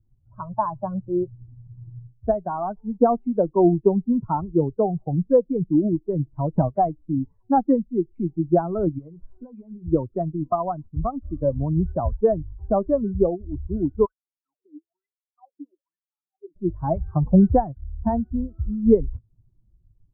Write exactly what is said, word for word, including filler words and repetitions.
庞大商机。在达拉斯郊区的购物中心旁，有栋红色建筑物正悄悄盖起，那正是趣之家乐园。乐园里有占地八万平方尺的模拟小镇，小镇里有五十五座电视台、航空站、餐厅、医院。